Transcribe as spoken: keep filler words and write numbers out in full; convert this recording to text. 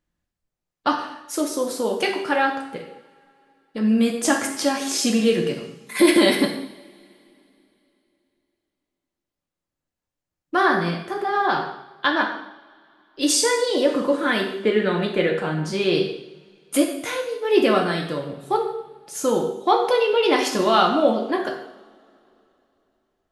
あ、そうそうそう。結構辛くて。いや、めちゃくちゃ痺れるけど。まあね、ただ、あ、まあ、一緒によくご飯行ってるのを見てる感じ、絶対に無理ではないと思う。ほん、そう、本当に無理な人はもうなんか